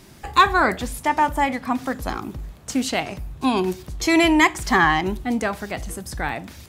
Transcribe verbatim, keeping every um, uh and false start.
Ever, just step outside your comfort zone. Touché. Mm. Tune in next time. And don't forget to subscribe.